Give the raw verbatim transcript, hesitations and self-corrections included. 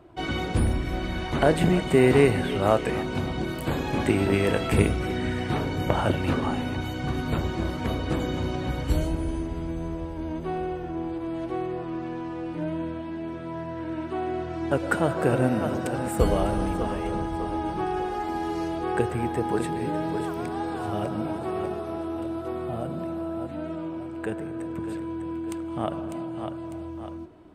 अज भी तेरे राते दीवे रखे बाहर नहीं पाए। अखा करन सवार नहीं पाए, कदी ते पुछ ले हार नहीं हार नहीं कदी ते पुछ हार।